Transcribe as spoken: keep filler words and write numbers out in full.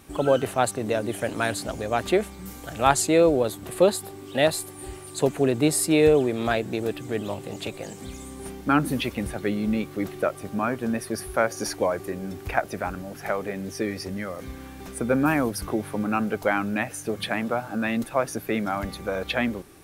Commodity Fastly, there are different milestones that we have achieved. And last year was the first nest, so hopefully this year we might be able to breed mountain chicken. Mountain chickens have a unique reproductive mode, and this was first described in captive animals held in zoos in Europe. So the males call from an underground nest or chamber, and they entice the female into the chamber.